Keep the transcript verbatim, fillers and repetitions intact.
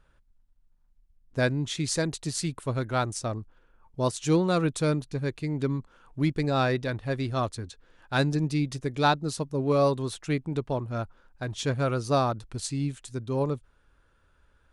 Then she sent to seek for her grandson, whilst Julnar returned to her kingdom weeping-eyed and heavy-hearted, and indeed the gladness of the world was straitened upon her, and Shahrazad perceived the dawn of